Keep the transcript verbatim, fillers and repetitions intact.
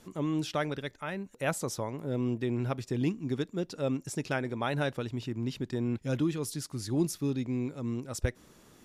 Ähm, steigen wir direkt ein. Erster Song, ähm, den habe ich der Linken gewidmet. Ähm, ist eine kleine Gemeinheit, weil ich mich eben nicht mit den ja durchaus diskussionswürdigen ähm, Aspekten